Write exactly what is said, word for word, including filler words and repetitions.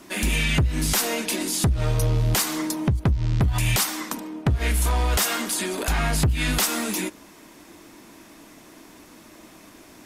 Take it slow. Wait for them to ask you who you